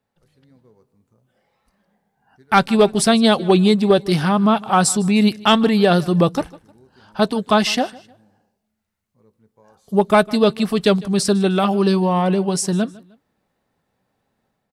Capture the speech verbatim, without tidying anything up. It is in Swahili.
akiwakusanya wenyeji wa Tihama asubiri amri ya Abu Bakar. Hata Ukasha wakati wa kifo cha Mtume sallallahu alaihi wa alihi wasallam